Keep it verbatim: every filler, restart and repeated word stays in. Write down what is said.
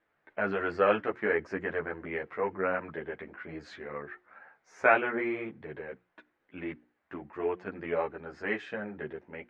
as a result of your executive M B A program? Did it increase your salary? Did it lead to growth in the organization? Did it make